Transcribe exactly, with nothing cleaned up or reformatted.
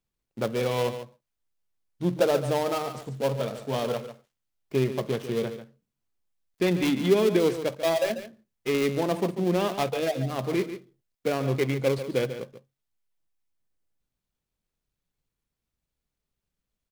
davvero tutta la zona supporta la squadra, che fa piacere. Senti, io devo scappare e buona fortuna a te al Napoli, sperando che vinca lo scudetto.